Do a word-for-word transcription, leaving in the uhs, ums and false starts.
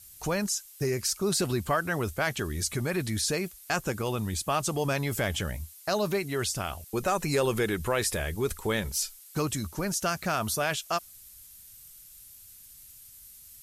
Quince, they exclusively partner with factories committed to safe, ethical, and responsible manufacturing. Elevate your style without the elevated price tag with Quince. Go to quince dot com slash up.